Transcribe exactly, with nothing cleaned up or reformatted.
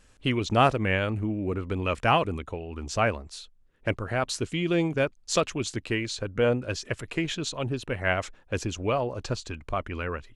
He was not a man who would have been left out in the cold in silence, and perhaps the feeling that such was the case had been as efficacious on his behalf as his well-attested popularity.